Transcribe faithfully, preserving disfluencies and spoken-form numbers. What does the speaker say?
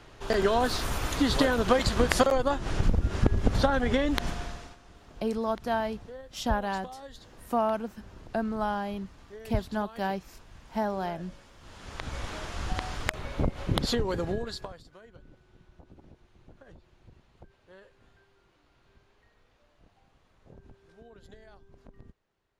Hey guys, just down the beach a bit further. Same again. Aelodau, siarad, ffordd, ymlaen, cefnogaeth, Helen. You can see where the water's supposed to be, but hey, yeah. The water's now